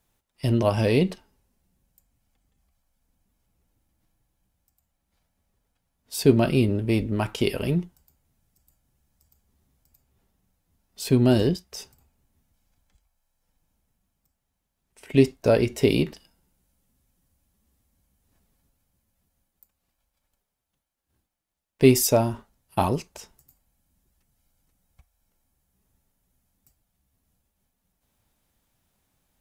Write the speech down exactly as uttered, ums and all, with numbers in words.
Endre høyd. Zooma in vid markering. Zooma ut. Flytta i tid. Visa allt.